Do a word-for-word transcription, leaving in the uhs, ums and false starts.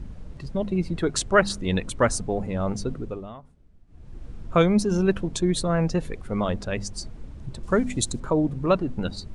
"It is not easy to express the inexpressible," he answered with a laugh. "Holmes is a little too scientific for my tastes. It approaches to cold-bloodedness.